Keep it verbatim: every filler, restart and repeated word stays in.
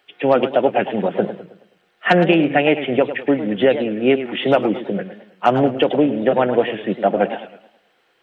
집중하겠다고 밝힌 것은 한 개 이상의 진격축을 유지하기 위해 부심하고 있음을 암묵적으로 인정하는 것일 수 있다고 밝혔습니다.